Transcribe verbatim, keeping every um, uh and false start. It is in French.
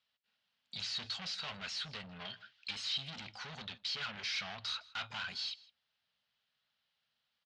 Il se transforma soudainement et suivit les cours de Pierre le chantre à Paris.